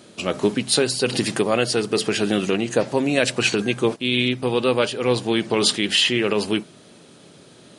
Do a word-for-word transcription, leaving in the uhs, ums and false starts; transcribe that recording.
Można kupić, co jest certyfikowane, co jest bezpośrednio od rolnika, pomijać pośredników i powodować rozwój polskiej wsi, rozwój